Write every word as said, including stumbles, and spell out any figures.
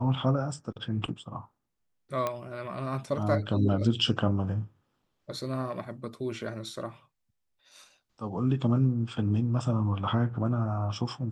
أول حلقة استرخمت بصراحة. اه يعني انا أنا اتفرجت عليه آه كان ما كله بس. قدرتش أكمل يعني. بس انا ما حبيتهوش يعني الصراحه. طب قول لي كمان فيلمين مثلا ولا حاجة كمان أشوفهم